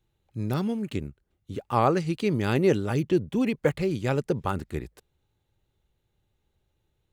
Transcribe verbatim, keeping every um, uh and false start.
ناممکن! یہ آلہٕ ہیٚکہ میانہِ لایٹہٕ دورِ پیٹھٕے یلہٕ تہٕ بنٛد کٔرتھ۔